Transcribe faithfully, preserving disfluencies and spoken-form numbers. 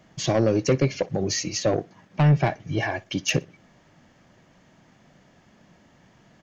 所累積的服務時數，頒發以下傑出